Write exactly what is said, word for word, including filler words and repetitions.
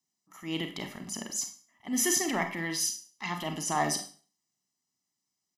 creative differences. And assistant directors, I have to emphasize,